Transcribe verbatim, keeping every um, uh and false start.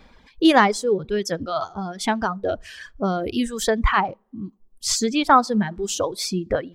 一来是我对整个呃香港的呃艺术生态嗯实际上是蛮不熟悉的，